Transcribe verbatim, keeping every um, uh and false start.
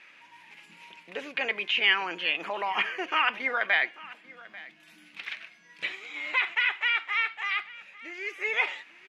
This is going to be challenging. Hold on. I'll be right back. I'll be right back. Did you see that?